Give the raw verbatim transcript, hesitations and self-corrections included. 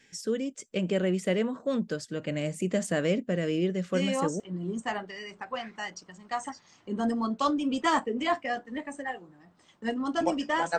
Zurich, en que revisaremos juntos lo que necesitas saber para vivir de forma segura. En el Instagram de esta cuenta de Chicas en Casa, en donde un montón de invitadas, tendrías que, tendrías que hacer alguna, ¿eh? Donde un montón de invitadas